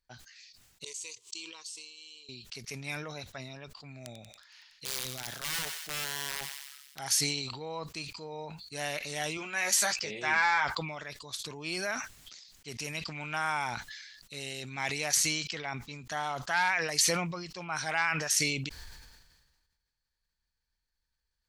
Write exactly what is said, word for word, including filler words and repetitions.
ese estilo así que tenían los españoles como eh, barroco, así gótico. Y hay, y hay una de esas que okay. está como reconstruida, que tiene como una eh, María así que la han pintado, está, la hicieron un poquito más grande así.